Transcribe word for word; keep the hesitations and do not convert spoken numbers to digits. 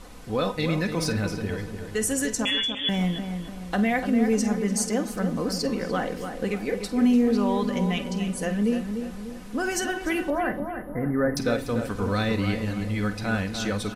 Well, Amy Nicholson has a theory. This is a time when American movies have been stale for most of your life. Like, if you're twenty years old in nineteen seventy, movies have been pretty boring. Amy writes about film for Variety and the New York Times. She also